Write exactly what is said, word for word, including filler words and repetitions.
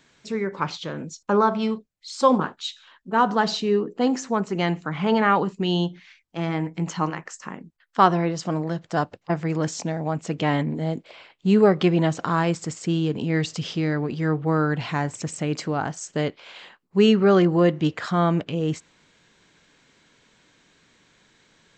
answer your questions. I love you so much. God bless you. Thanks once again for hanging out with me. And until next time. Father, I just want to lift up every listener once again, that you are giving us eyes to see and ears to hear what your word has to say to us, that we really would become a